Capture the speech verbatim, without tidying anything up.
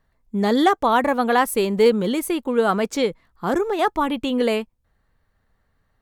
நல்லா பாடறவங்களா சேர்ந்து மெல்லிசை குழு அமைச்சு அருமையா பாடிட்டீங்களே.